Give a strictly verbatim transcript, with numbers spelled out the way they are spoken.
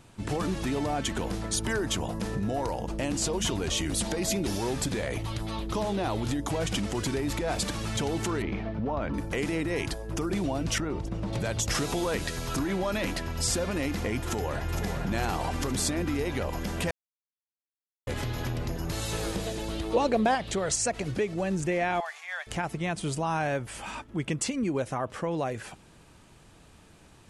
Important theological, spiritual, moral, and social issues facing the world today. Call now with your question for today's guest. Toll free, one eight eight eight, three one, truth. That's eight eight eight, three one eight, seven eight eight four. Now, from San Diego. Welcome back to our second Big Wednesday hour here at Catholic Answers Live. We continue with our pro-life